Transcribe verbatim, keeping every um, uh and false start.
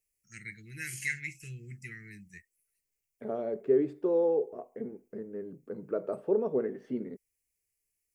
a recomendar? ¿Qué has visto últimamente? Ah, que he visto ah, en, en, el, en plataformas o en el cine.